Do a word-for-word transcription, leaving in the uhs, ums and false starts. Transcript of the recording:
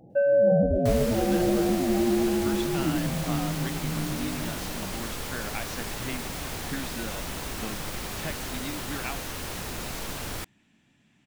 first time uh, Ricky was leading us in the Lord's Prayer, I said, hey, here's the, the text we use. We were out